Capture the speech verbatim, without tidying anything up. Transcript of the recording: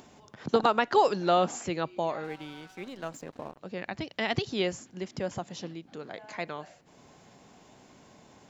No, but Michael loves Singapore already. He really loves Singapore. Okay, I think I think he has lived here sufficiently to like kind of